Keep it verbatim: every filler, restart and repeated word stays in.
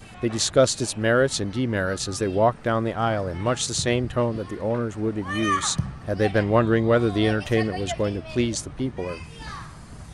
They discussed its merits and demerits as they walked down the aisle in much the same tone that the owners would have used had they been wondering whether the entertainment was going to please the people or